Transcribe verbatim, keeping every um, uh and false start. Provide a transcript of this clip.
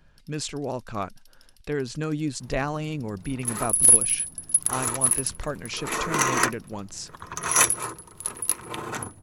Mister Walcott, there is no use dallying or beating about the bush. I want this partnership terminated at once.